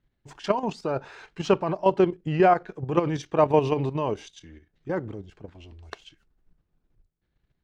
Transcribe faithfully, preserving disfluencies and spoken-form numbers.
W książce pisze pan o tym, jak bronić praworządności. Jak bronić praworządności?